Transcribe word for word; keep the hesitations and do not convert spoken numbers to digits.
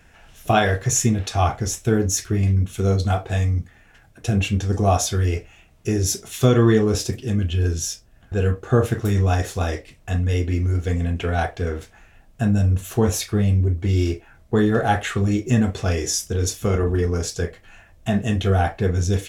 Fire Casino Talk as third screen, for those not paying attention to the glossary, is photorealistic images that are perfectly lifelike and maybe moving and interactive. And then fourth screen would be where you're actually in a place that is photorealistic and interactive, as if